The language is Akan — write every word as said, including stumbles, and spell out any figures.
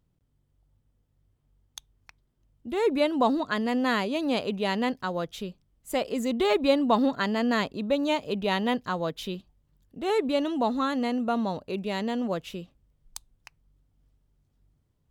Da ebien bɔ ho anan a yenya aduanan awɔtwe. Sɛ edzi da ebien bɔ ho anan a ibenya aduanan awɔtwe. Da ebien bɔ ho anan bɛma wo aduanan nwɔtwe.